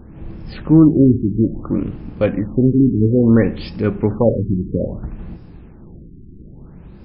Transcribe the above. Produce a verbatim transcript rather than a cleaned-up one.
School is a good school, but it simply doesn't match the profile of the child.